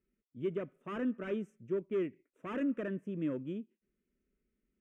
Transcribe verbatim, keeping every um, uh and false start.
ये जब foreign price जो कि फॉरेन करेंसी में होगी